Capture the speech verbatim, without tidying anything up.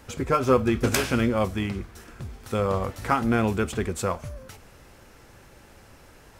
It's because of the positioning of the, the Continental dipstick itself.